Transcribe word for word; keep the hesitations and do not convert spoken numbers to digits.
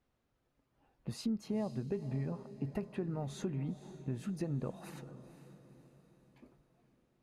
Le cimetière de Bedburg est actuellement celui de Zützendorf.